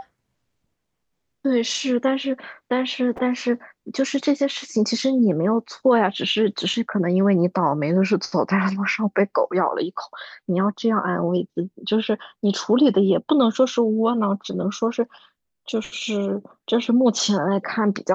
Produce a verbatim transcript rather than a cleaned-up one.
对，是，但是，但是，但是，就是这些事情，其实你没有错呀，只是，只是可能因为你倒霉，就是走在路上被狗咬了一口，你要这样安慰自己，就是你处理的也不能说是窝囊，只能说是，就是这是目前来看比较。